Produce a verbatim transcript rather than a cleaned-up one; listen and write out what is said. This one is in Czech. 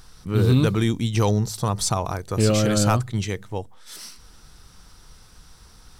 Mm-hmm. W E. Jones to napsal a je to asi jo, šedesát jo, jo. knížek o